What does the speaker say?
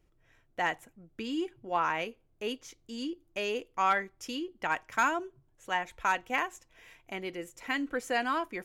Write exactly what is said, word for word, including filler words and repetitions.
That's B-Y-H-E-A-R-T dot com slash podcast. And it is ten percent off your